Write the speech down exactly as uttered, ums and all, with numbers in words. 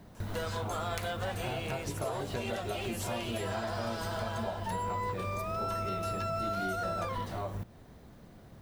ถ้าที่เขาให้เชิญแบบรับผิดชอบเลยได้ก็บอกนะครับเชิญโอเคเชิญยินดีจะรับผิดชอบ